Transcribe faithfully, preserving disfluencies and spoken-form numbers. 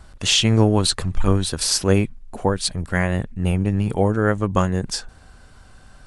The shingle was composed of slate, quartz, and granite, named in the order of abundance.